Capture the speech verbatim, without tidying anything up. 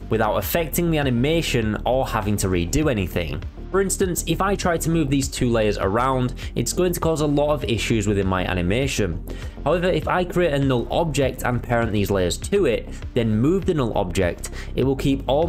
without affecting the animation or having to redo anything. For instance, if I try to move these two layers around, it's going to cause a lot of issues within my animation. However, if I create a null object and parent these layers to it, then move the null object, it will keep all